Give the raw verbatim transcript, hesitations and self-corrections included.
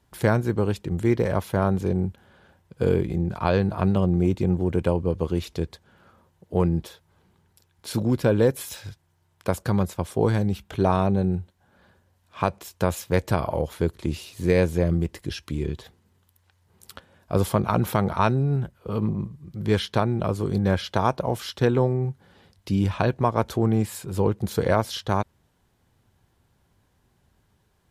Fernsehbericht im W D R-Fernsehen, äh, in allen anderen Medien wurde darüber berichtet. Und zu guter Letzt, das kann man zwar vorher nicht planen, hat das Wetter auch wirklich sehr, sehr mitgespielt. Also von Anfang an, ähm, wir standen also in der Startaufstellung, die Halbmarathonis sollten zuerst starten.